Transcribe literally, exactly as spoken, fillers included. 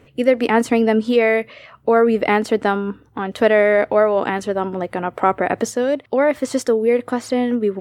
either be answering them here, or we've answered them on Twitter, or we'll answer them like on a proper episode. Or if it's just a weird question, we